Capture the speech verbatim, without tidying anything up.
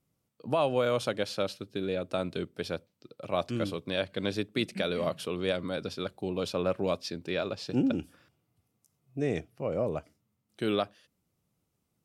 vauvojen osakesäästötili ja tämän tyyppiset ratkaisut, mm. niin ehkä ne sitten pitkällä juoksulla vie meitä sille kuuluisalle Ruotsin tielle sitten. Mm. Niin, voi olla. Kyllä.